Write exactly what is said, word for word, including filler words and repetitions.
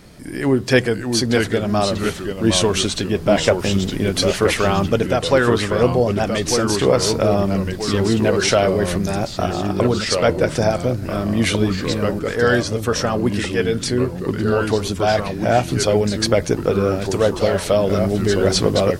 It would take a would significant take a amount significant of resources to get back up in, you know, to the first round. But if that player was available and that made sense to us, um, yeah, we would never shy away from that. Uh, I wouldn't expect that to happen. Um, usually, you know, the areas of the first round we could get into would be more towards the back half, and so I wouldn't expect it. But uh, if the right player fell, then we'll be aggressive about it.